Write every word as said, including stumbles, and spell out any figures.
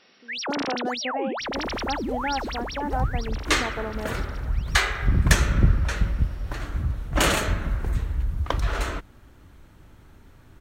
Kambal lingerie, Kasmi naasma Jana Adani Piimapalumeel.